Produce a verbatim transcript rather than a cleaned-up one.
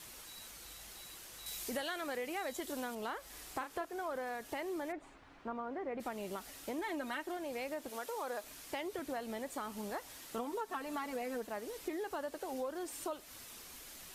இதெல்லாம் நம்ம ரெடியாக வச்சுட்டு இருந்தாங்களா டக் டக்குன்னு ஒரு டென் மினிட்ஸ் நம்ம வந்து ரெடி பண்ணிடலாம். என்ன இந்த மேக்ரோனி வேகிறதுக்கு மட்டும் ஒரு டென் டு டுவெல் மினிட்ஸ் ஆகுங்க. ரொம்ப களி மாதிரி வேக விட்டுறாதீங்க. கிள்ளு பதத்துக்கு ஒரு சொல்